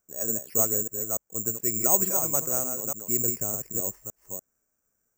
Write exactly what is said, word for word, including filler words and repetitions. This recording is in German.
Adam struggles. Und deswegen glaube ich auch immer dran und gehe mit Karten auf